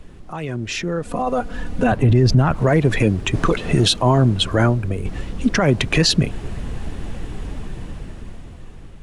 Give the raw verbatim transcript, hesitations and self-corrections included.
I am sure, Father, that it is not right of him to put his arms round me. He tried to kiss me.